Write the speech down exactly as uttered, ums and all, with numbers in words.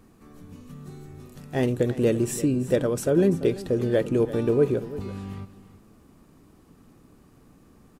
And you can clearly see that our Sublime text has been rightly opened over here.